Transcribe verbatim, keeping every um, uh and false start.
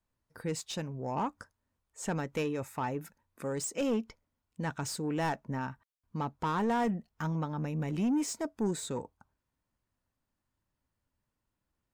Christian walk? Sa Mateo five verse eight, nakasulat na mapalad ang mga may malinis na puso.